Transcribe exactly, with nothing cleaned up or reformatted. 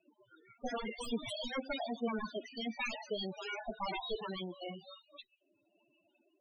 Pero el P N C S es la más extensa accidentada topográficamente.